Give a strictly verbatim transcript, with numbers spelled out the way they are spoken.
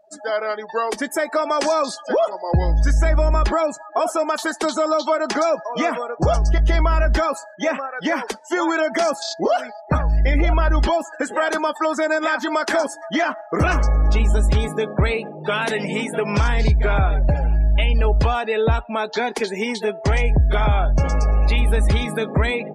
To take all my woes, to save all my bros, also my sisters all over the globe. Yeah, came out of ghost. Yeah, yeah, filled with a ghost. And he might do both, spreading my flows and enlarging my coast. Yeah, Jesus, he's the great God and he's the mighty God. Ain't nobody like my God, cause he's the great God. Jesus, he's the great